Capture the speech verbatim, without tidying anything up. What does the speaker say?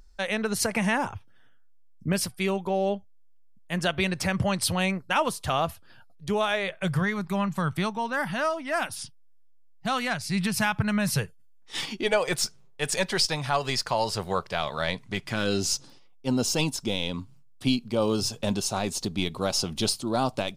end of the second half. Miss a field goal, ends up being a ten-point swing. That was tough. Do I agree with going for a field goal there? Hell yes. Hell yes. He just happened to miss it. You know, it's it's interesting how these calls have worked out, right? Because in the Saints game, Pete goes and decides to be aggressive just throughout that